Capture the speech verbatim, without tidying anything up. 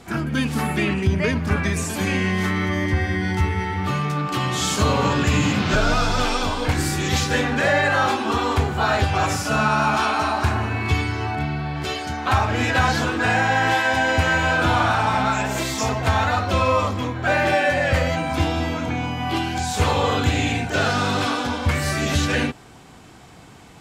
Dentro de mim, dentro de si. Solidão, se estender a mão vai passar. Abrir as janelas, soltar a dor do peito. Solidão, se estender.